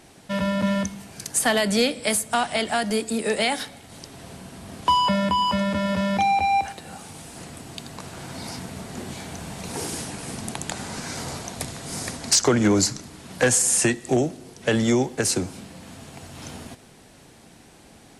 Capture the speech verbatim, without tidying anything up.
Saladier, S A L A D I E R. Scoliose, S C O L I O S E.